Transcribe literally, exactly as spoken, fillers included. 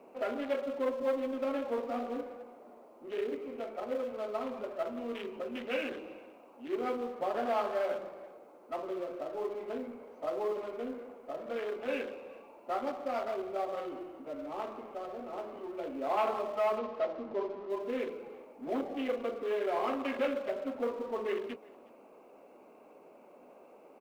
கல்வி கற்றுக் கொடுப்போம் என்றுதானே கொடுத்தார்கள். இங்கே இருக்கின்ற தலைவர்கள் எல்லாம் இந்த கல்லூரி பள்ளிகள் இரவு பகலாக நம்முடைய சகோதரிகள் சகோதரர்கள் தந்தையர்கள் தனக்காக இல்லாமல் இந்த நாட்டுக்காக நாட்டில் உள்ள யார் வந்தாலும் கற்றுக் கொடுத்துக் கொண்டு நூற்றி எண்பத்தி ஏழு ஆண்டுகள் கற்றுக் கொடுத்துக் கொண்டு